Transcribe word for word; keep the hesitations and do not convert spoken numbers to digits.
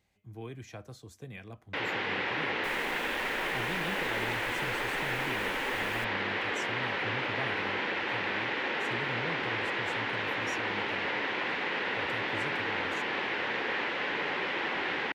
voi riusciate a sostenerla appunto sul lungo periodo. Ovviamente l'alimentazione sostenibile è un'alimentazione comunque varia, si vede molto il discorso anche della flessibilità, perché è così che deve essere.